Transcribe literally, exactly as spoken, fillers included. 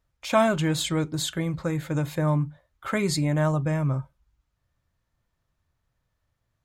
Childress wrote the screenplay for the film "Crazy in Alabama".